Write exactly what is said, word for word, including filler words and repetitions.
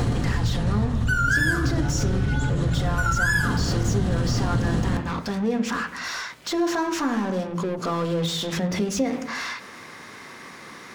大神哦！今天这集我们就要讲实际有效的大脑锻炼法，这个方法连 Google 也十分推荐。